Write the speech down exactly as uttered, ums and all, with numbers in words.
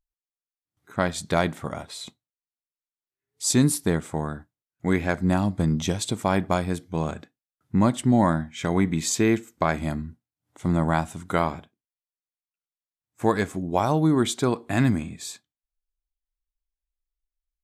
Christ died for us. Since, therefore, we have now been justified by his blood, much more shall we be saved by him from the wrath of God. For if while we were still enemies,